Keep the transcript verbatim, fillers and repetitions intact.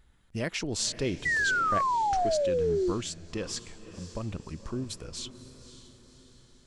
The actual state of this cracked, twisted, and burst disk abundantly proves this.